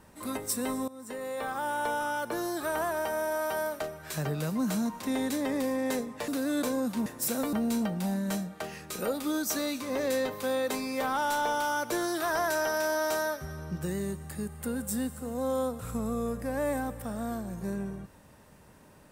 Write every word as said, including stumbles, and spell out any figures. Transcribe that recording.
कुछ मुझे याद है, हर लम्हा तेरे रहूं संग मैं, रब से ये फरियाद है। देख तुझको हो गया पागल।